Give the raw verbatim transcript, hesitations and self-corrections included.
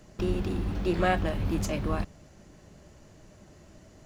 ดีดีดีมากเลยดีใจด้วย